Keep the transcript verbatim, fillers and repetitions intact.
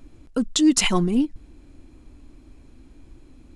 Oh, do tell me.